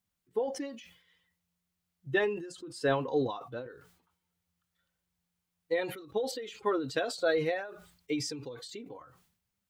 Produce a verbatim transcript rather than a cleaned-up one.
voltage, then this would sound a lot better. And for the pulsation part of the test, I have a simplex T-bar.